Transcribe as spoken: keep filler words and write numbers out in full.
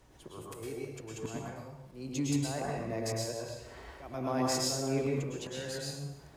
George David, George Michael, Need You Tonight, my next set. Got My Mind Set on You, George Harrison.